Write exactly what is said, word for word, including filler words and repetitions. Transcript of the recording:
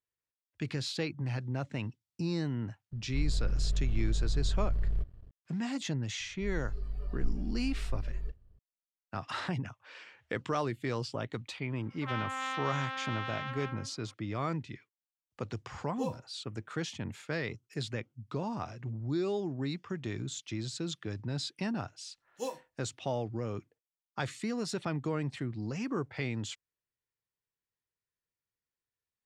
because Satan had nothing in Jesus to use as his hook. Imagine the sheer relief of it. Now, I know, it probably feels like obtaining even a fraction of that goodness is beyond you. But the promise of the Christian faith is that God will reproduce Jesus' goodness in us. As Paul wrote, I feel as if I'm going through labor pains